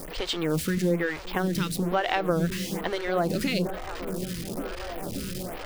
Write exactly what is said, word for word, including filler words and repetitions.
kitchen, your refrigerator, your countertops, whatever, and then you're like, okay,